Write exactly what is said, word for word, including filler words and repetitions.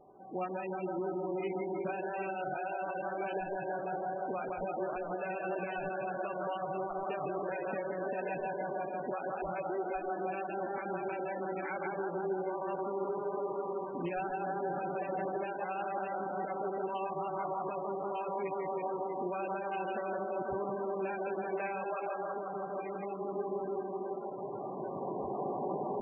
ومن يضلل فلا هادي له واشهد ان لا اله الا الله وحده لا شريك له واشهد ان محمدا عبده ورسوله يا ايها الذين امنوا اتقوا الله حق تقاته ولا تموتن الا وانتم مسلمون